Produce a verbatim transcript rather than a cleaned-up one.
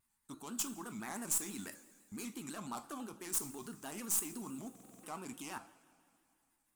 கொஞ்சம் கூட மேனர்ஸே இல்ல. மீட்டிங்ல மத்தவங்க பேசும்போது தயவு செய்து உன் மூக்காம இருக்கியா?